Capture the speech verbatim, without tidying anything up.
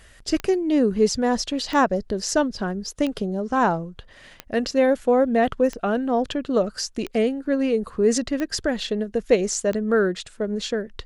Chicken knew his master's habit of sometimes thinking aloud, and therefore met with unaltered looks the angrily inquisitive expression of the face that emerged from the shirt.